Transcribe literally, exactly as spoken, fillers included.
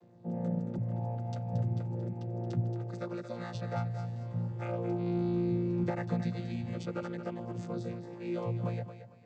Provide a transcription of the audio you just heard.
Questa collezione nascerà da racconti di video, c'è da lamentare per fuosi, io,